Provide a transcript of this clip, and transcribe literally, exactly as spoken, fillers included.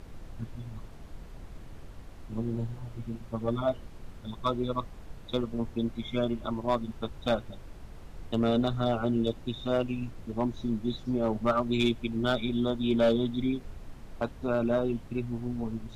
ومن هذه الفضلات القذرة سبب في انتشار الأمراض الفتاكة، كما نهى عن الاغتسال بغمس الجسم أو بعضه في الماء الذي لا يجري حتى لا يكرهه